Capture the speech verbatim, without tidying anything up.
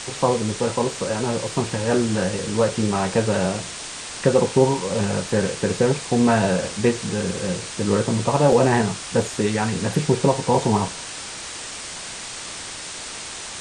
صعب بالنسبه لي خالص، يعني انا اصلا شغال دلوقتي مع كذا كذا دكتور آه، في في ريسيرش، هم بيز في الولايات المتحده وانا هنا، بس يعني ما فيش مشكله في التواصل معاهم.